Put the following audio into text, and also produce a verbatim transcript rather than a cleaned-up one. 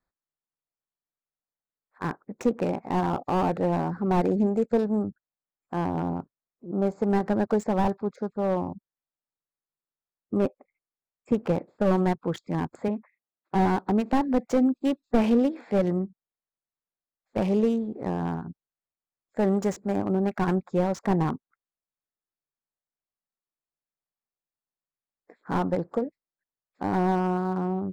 हाँ, ठीक है। अ, और अ, हमारी हिंदी फ़िल्म अ, में से मैं तुम्हें कोई सवाल पूछूँ तो मैं ठीक है, तो मैं पूछती हूँ आपसे। अ, अमिताभ बच्चन की पहली फ़िल्म पहली अ, फ़िल्म जिसमें उन्होंने काम किया उसका नाम? हाँ, बिल्कुल। अ,